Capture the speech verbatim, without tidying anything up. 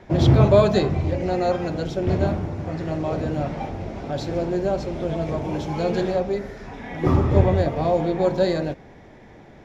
નિષ્કામ ભાવથી યજ્ઞ નારદના દર્શન લીધા, પંચનાથ મહાદેવના આશીર્વાદ લીધા, સંતોષનાથ બાપુને શ્રદ્ધાંજલિ આપી અને ખૂબ ખૂબ અમે ભાવ વિભોર થઈ અને